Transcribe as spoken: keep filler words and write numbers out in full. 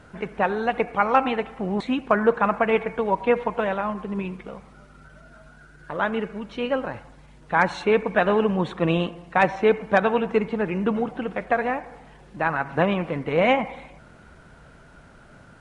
అంటే తెల్లటి పళ్ళ మీదకి పూసి పళ్ళు కనపడేటట్టు ఒకే ఫోటో ఎలా ఉంటుంది మీ ఇంట్లో? అలా మీరు పూజ చేయగలరా? కాసేపు పెదవులు మూసుకుని కాసేపు పెదవులు తెరిచిన రెండు మూర్తులు పెట్టరుగా. దాని అర్థం ఏమిటంటే